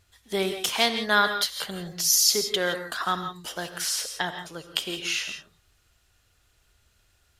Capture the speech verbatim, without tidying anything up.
They cannot consider complex application.